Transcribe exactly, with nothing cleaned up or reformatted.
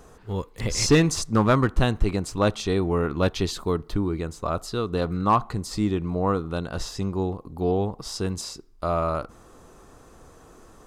Well, hey, since November tenth against Lecce, where Lecce scored two against Lazio, they have not conceded more than a single goal since uh,